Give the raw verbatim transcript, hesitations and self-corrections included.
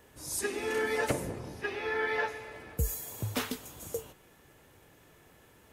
Serious.